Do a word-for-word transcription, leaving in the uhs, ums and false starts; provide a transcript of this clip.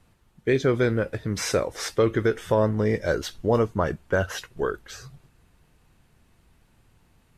Beethoven himself spoke of it fondly as "one of my best works".